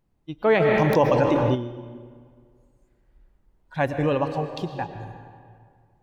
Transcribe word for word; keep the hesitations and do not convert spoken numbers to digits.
ก็ยังเห็นทำตัวปกติดีใครจะไปรู้เลยว่าเขาคิดแบบนั้น